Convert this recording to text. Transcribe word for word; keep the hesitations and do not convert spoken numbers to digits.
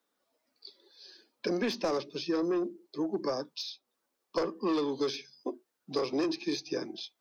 També estava especialment preocupats per l'educació dels nens cristians.